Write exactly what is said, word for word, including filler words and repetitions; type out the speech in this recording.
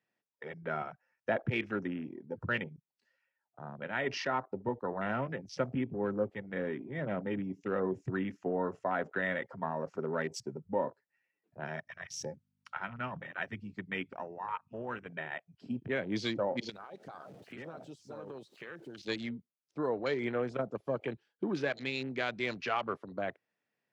and uh, that paid for the the printing. Um, and I had shopped the book around, and some people were looking to, you know, maybe throw three, four, five grand at Kamala for the rights to the book. Uh, and I said, I don't know, man. I think he could make a lot more than that and keep it. Yeah, he's a, so, he's an icon. He's yeah, not just so, one of those characters that you throw away. You know, he's not the fucking, who was that main goddamn jobber from back?